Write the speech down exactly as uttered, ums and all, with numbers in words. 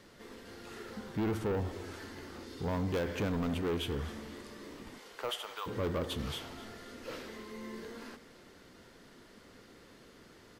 Beautiful long deck gentleman's racer. Custom built by Butson's.